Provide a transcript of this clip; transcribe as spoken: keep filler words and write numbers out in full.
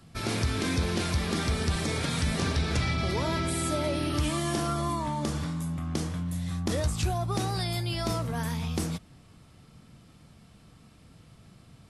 Trouble in your eyes.